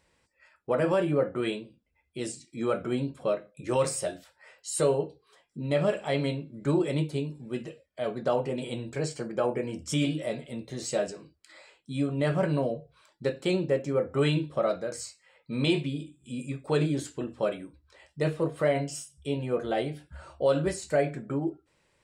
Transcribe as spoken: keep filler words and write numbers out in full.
Whatever you are doing is you are doing for yourself. So never, I mean, do anything with uh, without any interest or without any zeal and enthusiasm. You never know, the thing that you are doing for others may be equally useful for you. Therefore, friends, in your life, always try to do